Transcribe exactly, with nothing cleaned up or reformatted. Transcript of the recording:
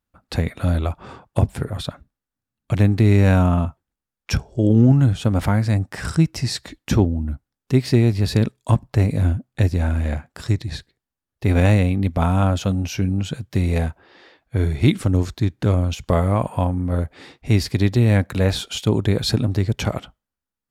taler eller opfører sig. Og den der tone, som er faktisk er en kritisk tone. Det er ikke sikkert, at jeg selv opdager, at jeg er kritisk. Det kan være, at jeg egentlig bare sådan synes, at det er øh, helt fornuftigt at spørge om, øh, hey, skal det der glas stå der, selvom det ikke er tørt?